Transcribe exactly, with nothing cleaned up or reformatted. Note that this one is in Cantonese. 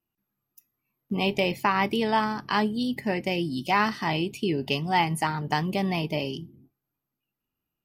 你哋快啲啦!阿姨佢哋而家喺調景嶺站等緊你哋